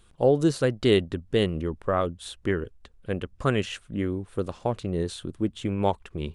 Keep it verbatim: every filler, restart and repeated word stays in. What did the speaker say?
All this I did to bend your proud spirit, and to punish you for the haughtiness with which you mocked me.